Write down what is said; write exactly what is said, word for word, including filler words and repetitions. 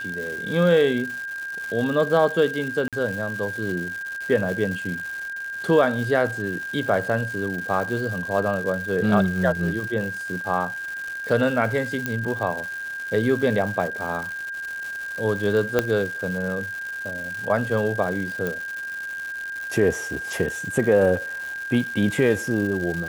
题的，因为我们都知道最近政策好像都是变来变去，突然一下子一百三十五趴，就是很夸张的关税，然后一下子又变十趴，可能哪天心情不好，哎，又变两百趴。我觉得这个可能呃完全无法预测。确实，确实，这个的的确是我们